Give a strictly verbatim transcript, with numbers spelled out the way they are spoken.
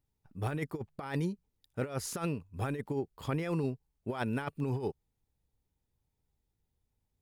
भनेको पानी र सङ भनेको खन्याउनु वा नाप्नु हो।